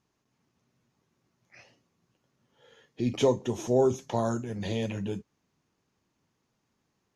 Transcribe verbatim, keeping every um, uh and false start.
He took the fourth part and handed it